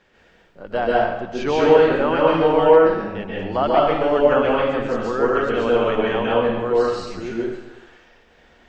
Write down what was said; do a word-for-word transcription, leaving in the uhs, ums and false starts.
Uh, that, that the joy of knowing the Lord and, and loving the Lord, knowing Him from His Word, there's no way to know Him, of course, through truth.